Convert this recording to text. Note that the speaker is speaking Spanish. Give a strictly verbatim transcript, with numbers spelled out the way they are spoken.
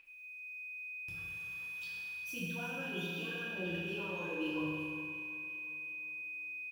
Situado a la izquierda del río Órbigo.